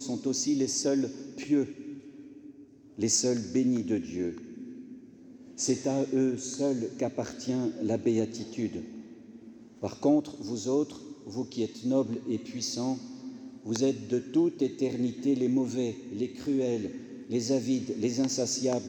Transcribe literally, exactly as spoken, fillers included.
sont aussi les seuls pieux, les seuls bénis de Dieu. C'est à eux seuls qu'appartient la béatitude. Par contre, vous autres, vous qui êtes nobles et puissants, vous êtes de toute éternité les mauvais, les cruels, les avides, les insatiables,